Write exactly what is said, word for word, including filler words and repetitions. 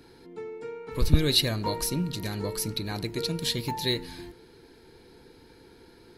প্রথমে রয়েছে আনবক্সিং। যদি আনবক্সিংটি না দেখতে চান তো সেই ক্ষেত্রে